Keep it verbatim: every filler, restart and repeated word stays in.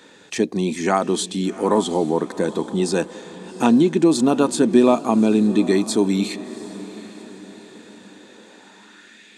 četných žádostí o rozhovor k této knize a nikdo z nadace Billa a Melindy Gatesových